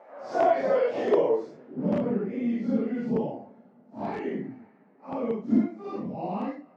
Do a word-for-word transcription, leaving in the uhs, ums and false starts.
seventy-seven kilos, one hundred eighty centimeters long, fighting out of ten foot wide.